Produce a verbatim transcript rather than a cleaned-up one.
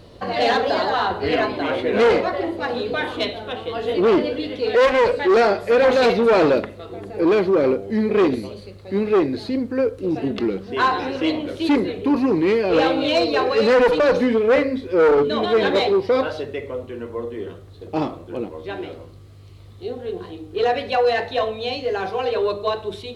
Là, era la jouale, la jouale, une reine, une reine simple ou double? Ah, une reine simple. Toujours née, alors. Il n'y avait pas d'une reine, euh, d'une reine rapprochable. Ah, c'était contre une bordure. Ah, voilà. Jamais. Il avait dit, il y a un miei de la jouale, il y a un quart aussi.